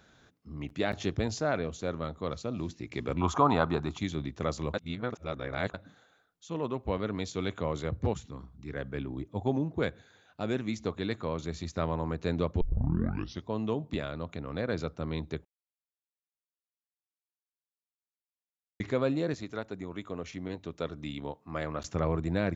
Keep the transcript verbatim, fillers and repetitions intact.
Mi piace pensare, osserva ancora Sallusti, che Berlusconi abbia deciso di traslocare da Iraq solo dopo aver messo le cose a posto, direbbe lui, o comunque aver visto che le cose si stavano mettendo a posto secondo un piano che non era esattamente. Il Cavaliere si tratta di un riconoscimento tardivo, ma è una straordinaria